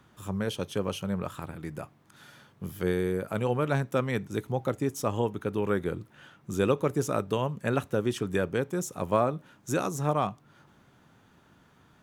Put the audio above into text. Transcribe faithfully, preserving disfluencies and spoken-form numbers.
חמש עד שבע שנים לאחר הלידה. ואני אומר להם תמיד, זה כמו כרטיס צהוב בכדורגל. זה לא כרטיס אדום, אין לך תווית של דיאבטס, אבל זה אזהרה.